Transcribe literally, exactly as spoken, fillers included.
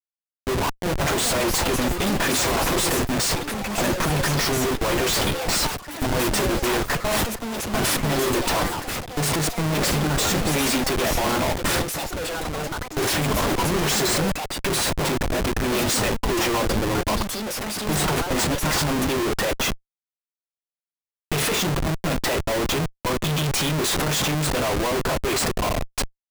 Precise giving increased levels of thickness and uncontrolled wider seams way to the rear cuff and finally the top. This system makes it super easy to get on and off. The three-part cooler system gives something that degree inside closure on the middle one. This provides maximum view retention. Efficient Deployment Technology, or E D T, was first used in our World Cup racing car.